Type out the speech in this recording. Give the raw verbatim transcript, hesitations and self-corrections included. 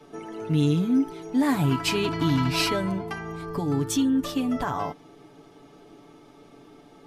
民赖之以生，古今天道。